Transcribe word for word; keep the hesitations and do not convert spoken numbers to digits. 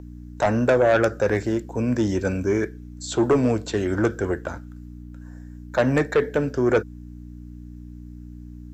தண்டவாளத்தருகே குந்தியிருந்து சுடுமூச்சை இழுத்து விட்டான். கண்ணுக்கெட்டும் தூர